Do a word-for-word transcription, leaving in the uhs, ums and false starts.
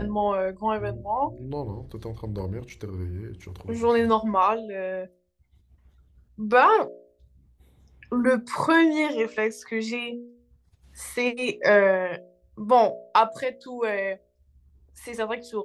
événement, euh, grand événement. Non, non, t'étais en train de dormir, tu t'es réveillé et tu as trouvé ça. Journée normale. euh. Ben, le premier réflexe que j'ai, c'est... euh, bon, après tout, euh, c'est certain que tu